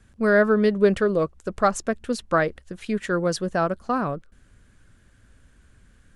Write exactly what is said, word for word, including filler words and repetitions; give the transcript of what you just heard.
Wherever Midwinter looked, the prospect was bright, the future was without a cloud.